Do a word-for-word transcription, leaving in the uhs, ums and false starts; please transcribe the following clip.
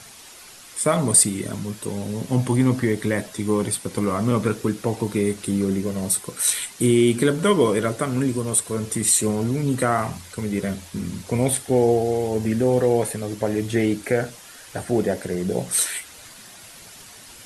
Salmo sì, è molto, un pochino più eclettico rispetto a loro, almeno per quel poco che, che io li conosco. E i Club Dogo in realtà non li conosco tantissimo, l'unica, come dire, mh, conosco di loro, se non sbaglio, Jake, la Furia credo,